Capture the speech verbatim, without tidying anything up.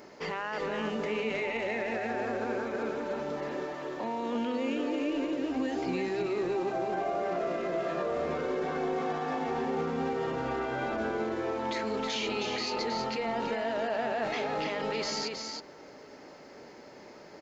happened here only with you. Two cheeks together can be